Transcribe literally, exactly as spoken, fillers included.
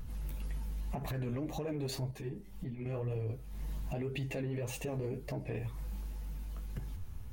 Après de longs problèmes de santé, il meurt le à l'hôpital universitaire de Tampere.